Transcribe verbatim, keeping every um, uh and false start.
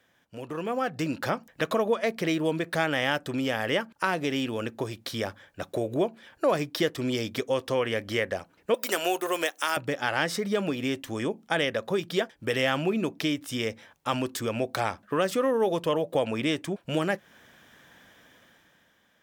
Mũndũrũme wa Dinka ndakoragwo ekereirwo mĩkana ya atumia arĩa agĩrĩirwo nĩ kũhikia, na koguo no ahikie atumia aingĩ o ta ũrĩa angĩenda. No nginya mũndũrũme ambe aracĩria mũirĩtu ũyũ arenda kũhikia mbere ya mũinũkĩtie amũtue mũka. Rũracio rũrũ rũgũtwarwo kwa mũirĩtu mwana